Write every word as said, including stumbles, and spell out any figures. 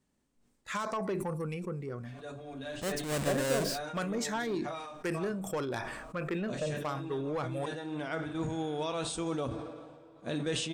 ถ้าต้องเป็นคนคนนี้คนเดียวนะมันไม่ใช่เป็นเรื่องคนแหละมันเป็นเรื่ององค์ความรู้อ่ะ